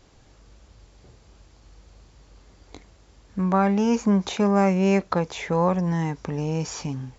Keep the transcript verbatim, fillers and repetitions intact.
болезнь человека черная плесень